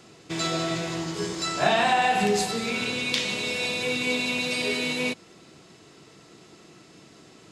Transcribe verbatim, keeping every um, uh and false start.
at his feet.